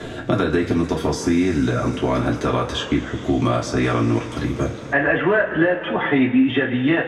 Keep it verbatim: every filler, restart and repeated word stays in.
ماذا لديك من تفاصيل أنطوان؟ هل ترى تشكيل حكومة سيرى النور قريبا؟ الأجواء لا توحي بإيجابيات